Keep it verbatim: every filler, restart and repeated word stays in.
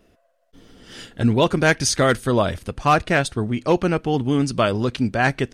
And welcome back to Scarred for Life, the podcast where we open up old wounds by looking back at